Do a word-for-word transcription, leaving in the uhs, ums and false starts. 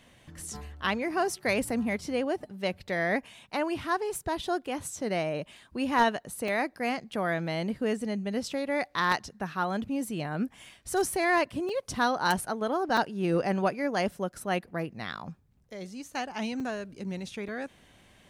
I'm your host, Grace. I'm here today with Victor, and we have a special guest today. We have Sarah Grant Joraman, who is an administrator at the Holland Museum. So Sarah, can you tell us a little about you and what your life looks like right now? As you said, I am the administrator